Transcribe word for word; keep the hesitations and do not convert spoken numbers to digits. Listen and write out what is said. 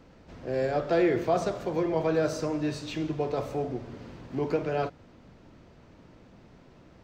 É, Altair, faça por favor uma avaliação desse time do Botafogo no campeonato.